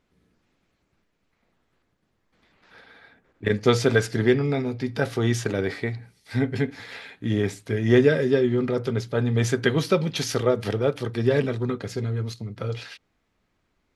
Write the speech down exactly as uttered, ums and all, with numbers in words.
Y entonces la escribí en una notita, fui y se la dejé. Y este, y ella, ella vivió un rato en España y me dice, ¿te gusta mucho Serrat, verdad? Porque ya en alguna ocasión habíamos comentado.